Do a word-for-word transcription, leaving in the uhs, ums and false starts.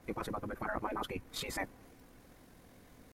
Impossible to backfire on Malinowski, she said.